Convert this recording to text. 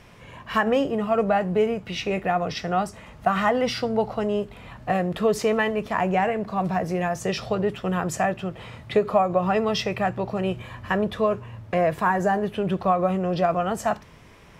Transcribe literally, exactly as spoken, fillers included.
همه اینها رو باید برید پیش یک روانشناس و حلشون بکنید. توصیه من اینه که اگر امکان پذیر هستش خودتون همسرتون توی کارگاه های ما شرکت بکنید، همینطور فرزندتون تو کارگاه نوجوانان ثبت